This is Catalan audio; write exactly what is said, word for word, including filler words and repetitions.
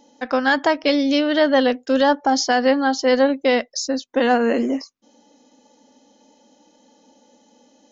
Aconat aquell llibre de lectura passaren a ser el que s'espera d'elles.